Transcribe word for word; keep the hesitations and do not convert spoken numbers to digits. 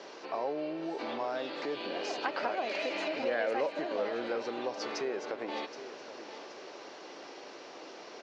Oh my goodness. I cried. Yeah, a lot of people, there was a lot of tears, I think.